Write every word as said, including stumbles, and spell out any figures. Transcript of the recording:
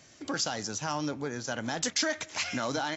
Paper sizes. How in the, what is that, a magic trick? No, that I